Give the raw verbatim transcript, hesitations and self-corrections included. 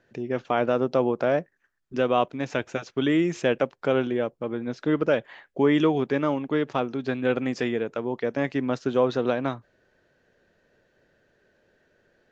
ठीक है, फायदा तो तब होता है जब आपने सक्सेसफुली सेटअप कर लिया आपका बिजनेस। क्योंकि पता है, कोई लोग होते हैं ना, उनको ये फालतू झंझट नहीं चाहिए रहता। वो कहते हैं कि मस्त जॉब चल रहा है ना।